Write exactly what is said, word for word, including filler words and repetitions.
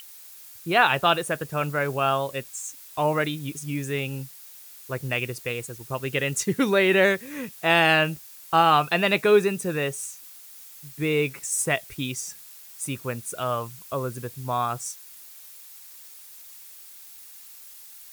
Yeah, I thought it set the tone very well. It's already u- using like negative space, as we'll probably get into later, and um, and then it goes into this big set piece sequence of Elisabeth Moss